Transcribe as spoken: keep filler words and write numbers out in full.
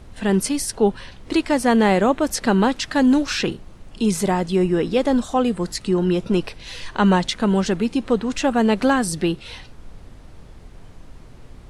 Francisku prikazana je robotska mačka Nushi. Izradio ju je jedan hollywoodski umjetnik, a mačka može biti podučavana glazbi.